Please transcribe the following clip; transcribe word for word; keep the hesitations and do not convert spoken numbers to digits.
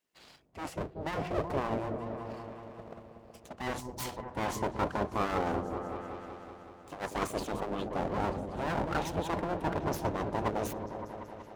Isso machucava. Posso cantar. Se você assistiu o comentário, eu acho que já comentei com você, né?